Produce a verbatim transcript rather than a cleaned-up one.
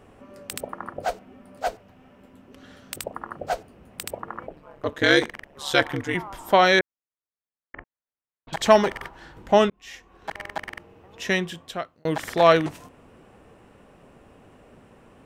Okay, secondary fire. Atomic punch. Change attack mode, fly with...